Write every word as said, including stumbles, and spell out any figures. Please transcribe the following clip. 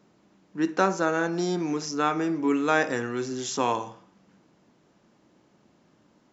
Rita Zahara Murali Pillai and Runme Shaw